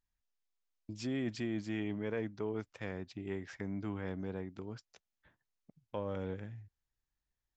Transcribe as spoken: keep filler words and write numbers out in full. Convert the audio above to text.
जी जी जी, मेरा एक दोस्त है जी, एक सिंधु है मेरा एक दोस्त। और